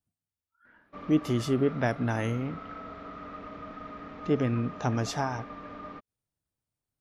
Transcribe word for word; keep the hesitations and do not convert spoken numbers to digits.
วิถีชีวิตแบบไหนที่เป็นธรรมชาติ